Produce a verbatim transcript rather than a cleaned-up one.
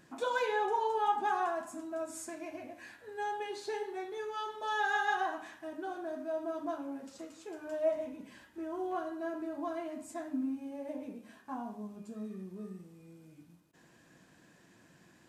Doye wo apart na say na me shene ni wama no na be mama rechechere me wana me why tell me I will do you.